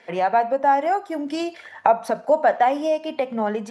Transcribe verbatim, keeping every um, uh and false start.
बढ़िया बात बता रहे हो, क्योंकि अब सबको पता ही है कि टेक्नोलॉजी